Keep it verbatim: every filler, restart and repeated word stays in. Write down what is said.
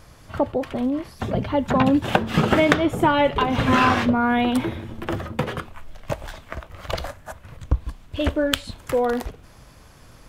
couple things like headphones. Then this side I have my papers for